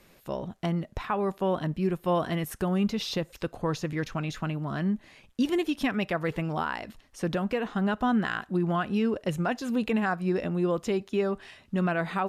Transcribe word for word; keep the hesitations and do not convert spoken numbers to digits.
and powerful and beautiful, and it's going to shift the course of your twenty twenty-one, even if you can't make everything live. So don't get hung up on that. We want you as much as we can have you, and we will take you no matter how